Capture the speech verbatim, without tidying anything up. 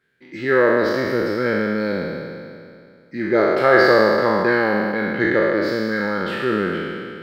here on this defensive end, and then you've got Tyson come down and pick up this in-man line of scrimmage.